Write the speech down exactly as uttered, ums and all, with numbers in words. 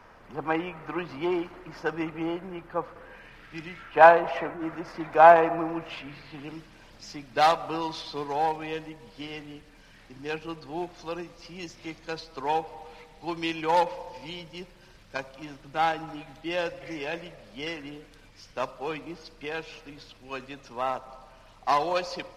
Для моих друзей и современников величайшим недосягаемым учителем всегда был суровый Алигьери. И между двух флорентийских костров Гумилев видит, как изгнанник бедный Алигьери стопой неспешный сходит в ад. А Осип